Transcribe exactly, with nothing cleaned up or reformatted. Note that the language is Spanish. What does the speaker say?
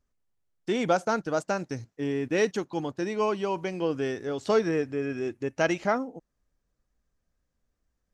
Sí, bastante, bastante. Eh, de hecho, como te digo, yo vengo de, o soy de, de, de- de Tarija,